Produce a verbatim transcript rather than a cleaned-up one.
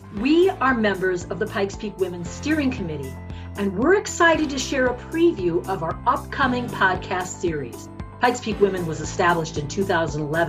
We are members of the Pikes Peak Women's Steering Committee, and we're excited to share a preview of our upcoming podcast series. Pikes Peak Women was established in two thousand eleven